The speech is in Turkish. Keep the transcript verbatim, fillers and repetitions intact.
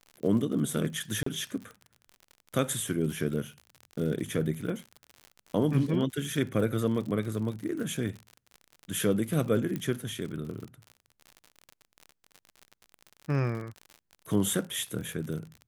Onda da mesela dışarı çıkıp taksi sürüyordu şeyler, e, içeridekiler. Ama Hı bunun hı. avantajı şey para kazanmak, para kazanmak değil de şey dışarıdaki haberleri içeri taşıyabilirler dedi. Hmm. Konsept işte şeyde